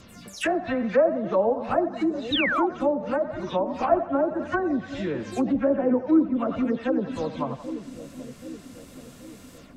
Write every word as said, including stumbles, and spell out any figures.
Deswegen werde ich auch, falls Sie wieder fünftausend Likes bekommen, Five Nights at Freddy's spielen. Und ich werde eine ultimative Challenge draus machen.